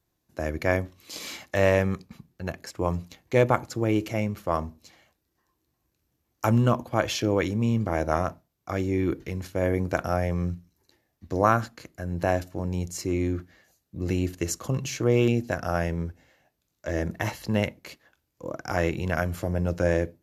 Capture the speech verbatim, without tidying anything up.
There we go. Um, the next one. Go back to where you came from. I'm not quite sure what you mean by that. Are you inferring that I'm black and therefore need to leave this country, that I'm um, ethnic, I, you know, I'm from another